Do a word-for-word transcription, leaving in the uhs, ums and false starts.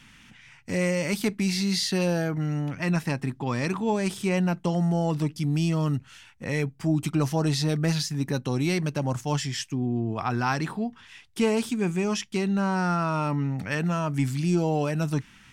Ε, έχει επίσης ε, ένα θεατρικό έργο, έχει ένα τόμο δοκιμίων ε, που κυκλοφόρησε μέσα στη δικτατορία, οι μεταμορφώσεις του Αλάριχου, και έχει βεβαίως και ένα, ένα βιβλίο, ένα δοκιμίο